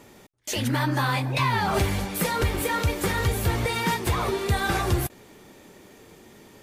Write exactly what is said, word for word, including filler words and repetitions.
Change my mind now. Tell me, tell me, tell me something I don't know.